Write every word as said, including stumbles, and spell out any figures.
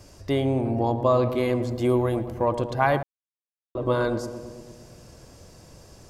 testing mobile games during prototype development.